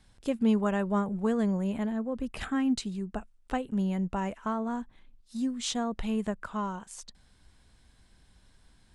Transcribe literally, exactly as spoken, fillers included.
Give me what I want willingly, and I will be kind to you, but fight me, and by Allah, you shall pay the cost."